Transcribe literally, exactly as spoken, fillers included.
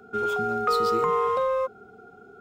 wochenlang zu sehen.